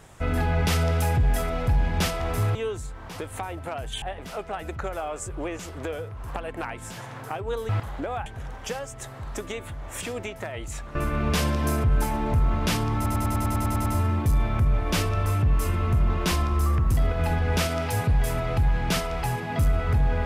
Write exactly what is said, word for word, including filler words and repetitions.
Use the fine brush and apply the colors with the palette knives. I will no, just to give few details.